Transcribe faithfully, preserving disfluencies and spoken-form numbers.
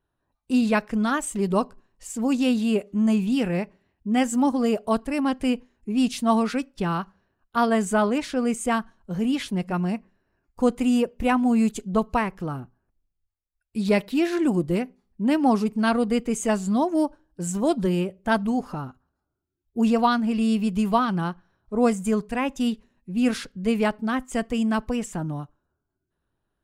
і як наслідок своєї невіри не змогли отримати вічного життя, але залишилися грішниками, котрі прямують до пекла. Які ж люди не можуть народитися знову з води та духа? У Євангелії від Івана, розділ третій, вірш дев'ятнадцятий написано: